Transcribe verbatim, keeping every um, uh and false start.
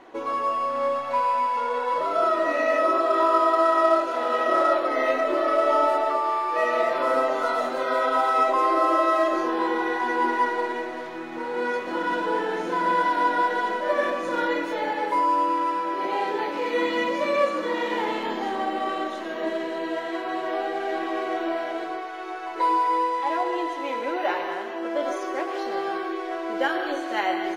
Donkey said,